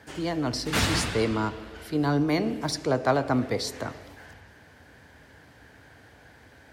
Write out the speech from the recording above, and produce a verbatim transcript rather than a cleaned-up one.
I en el seu sistema, finalment esclatà la tempesta.